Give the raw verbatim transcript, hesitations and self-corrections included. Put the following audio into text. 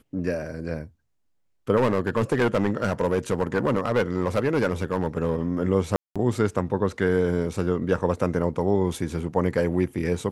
Ya, ya. Pero bueno, que conste que yo también aprovecho, porque bueno, a ver, los aviones ya no sé cómo, pero en los autobuses tampoco es que, o sea, yo viajo bastante en autobús y se supone que hay wifi y eso,